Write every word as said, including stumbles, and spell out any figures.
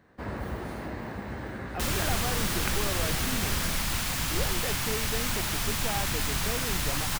Abin da labarin ke koyarwa shi ne yadda kai don ka kuɓuta daga sharrin jama'a.